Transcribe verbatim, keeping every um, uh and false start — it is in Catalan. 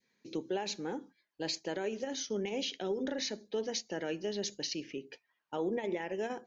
Al citoplasma, l'esteroide s'uneix a un receptor d'esteroides específic, a una llarga